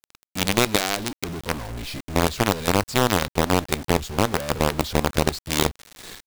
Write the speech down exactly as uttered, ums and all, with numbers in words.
illegali ed economici. In nessuna delle nazioni è attualmente in corso una guerra o vi sono carestie.